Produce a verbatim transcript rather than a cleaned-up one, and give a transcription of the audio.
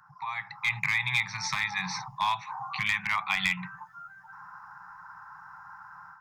part in training exercises off Culebra Island.